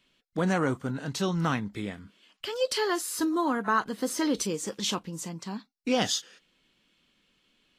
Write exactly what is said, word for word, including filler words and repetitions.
when they're open until nine p m. Can you tell us some more about the facilities at the shopping centre? Yes.